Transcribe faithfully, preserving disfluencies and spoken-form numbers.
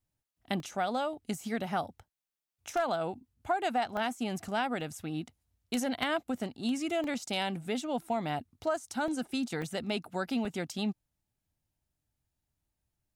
And Trello is here to help. Trello, part of Atlassian's Collaborative Suite, is an app with an easy-to-understand visual format plus tons of features that make working with your team